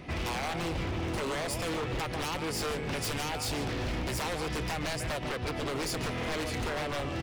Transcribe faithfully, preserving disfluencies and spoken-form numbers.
a oni koji ostaju pak rade se nacionalci iz zauzeti ta mesta koja pripada visoko kvalifikovanom